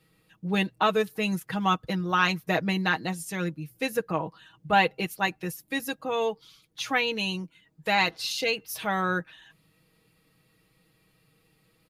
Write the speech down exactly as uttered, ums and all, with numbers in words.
when other things come up in life that may not necessarily be physical, but it's like this physical training that shapes her